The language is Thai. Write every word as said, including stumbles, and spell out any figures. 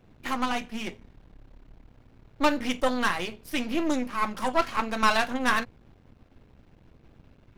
ทำอะไรผิดมันผิดตรงไหนสิ่งที่มึงทำเขาก็ทำกันมาแล้วทั้งนั้น